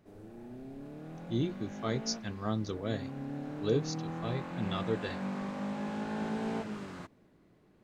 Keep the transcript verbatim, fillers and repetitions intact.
He who fights and runs away lives to fight another day.